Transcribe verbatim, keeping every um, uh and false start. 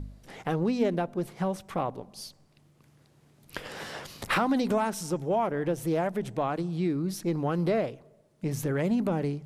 And we end up with health problems. How many glasses of water does the average body use in one day? Is there anybody